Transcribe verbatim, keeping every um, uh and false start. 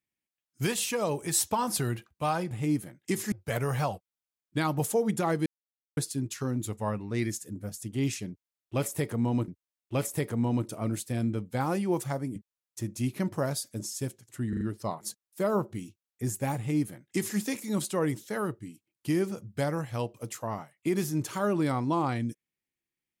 This show is sponsored by Haven. If you BetterHelp. Now, before we dive into twists and turns of our latest investigation, let's take a moment. Let's take a moment to understand the value of having to decompress and sift through your thoughts. Therapy is that haven. If you're thinking of starting therapy, give BetterHelp a try. It is entirely online.